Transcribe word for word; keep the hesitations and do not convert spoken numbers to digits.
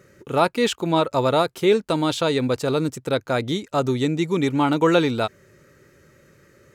ರಾಕೇಶ್ ಕುಮಾರ್ ಅವರ ಖೇಲ್ ತಮಾಷಾ ಎಂಬ ಚಲನಚಿತ್ರಕ್ಕಾಗಿ ಅದು ಎಂದಿಗೂ ನಿರ್ಮಾಣಗೊಳ್ಳಲಿಲ್ಲ.